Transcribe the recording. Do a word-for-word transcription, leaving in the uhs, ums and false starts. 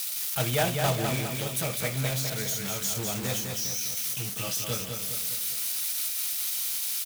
Aviat va abolir tots els regnes tradicionals ruandesos, inclòs Toro.